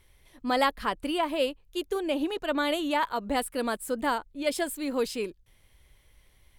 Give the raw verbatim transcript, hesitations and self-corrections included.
मला खात्री आहे की तू नेहमीप्रमाणे या अभ्यासक्रमातसुद्धा यशस्वी होशील.